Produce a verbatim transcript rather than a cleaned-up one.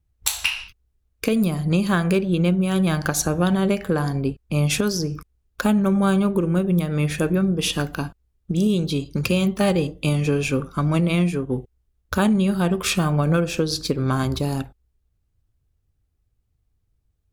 Kenya n'ihanga eriine emyanya nka Savannah Lakeland, enshozi kandi n'omwanya ogurimu ebinyamaishwa by'omu bishaka bingi nk'entare, enjojo hamwe n'enjubu kandi niyo harikushangwa n'orushozi Kilimanjaro.